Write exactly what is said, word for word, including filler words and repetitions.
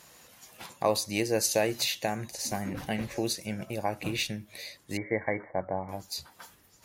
Aus dieser Zeit stammt sein Einfluss im irakischen Sicherheitsapparat.